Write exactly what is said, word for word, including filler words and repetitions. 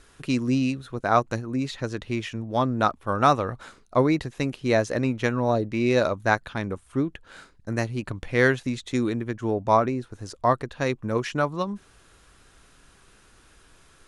He leaves without the least hesitation one nut for another. Are we to think he has any general idea of that kind of fruit, and that he compares these two individual bodies with his archetype notion of them?